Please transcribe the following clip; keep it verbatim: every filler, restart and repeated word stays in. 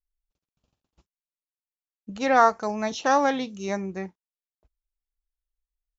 геракл начало легенды